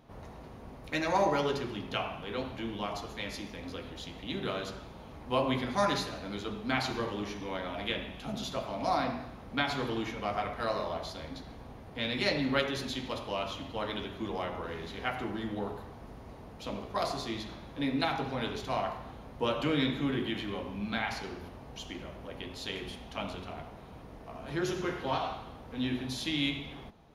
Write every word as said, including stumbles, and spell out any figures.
And they're all relatively dumb. They don't do lots of fancy things like your C P U does, but we can harness that. And there's a massive revolution going on. Again, tons of stuff online, massive revolution about how to parallelize things. And again, you write this in C plus plus, you plug into the CUDA libraries, you have to rework some of the processes. And again, not the point of this talk, but doing it in CUDA gives you a massive speed up, like it saves tons of time. Uh, here's a quick plot, and you can see